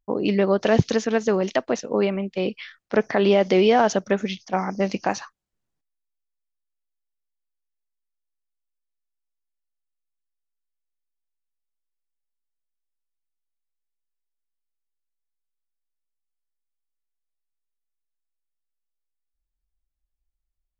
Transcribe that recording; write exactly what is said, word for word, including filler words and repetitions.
y luego otras tres horas de vuelta, pues obviamente por calidad de vida vas a preferir trabajar desde casa.